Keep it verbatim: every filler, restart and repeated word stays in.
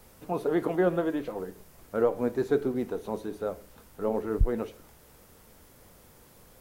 On savait combien on avait déchargé. Alors on était sept ou huit à censer ça. Alors je, oui, non, je...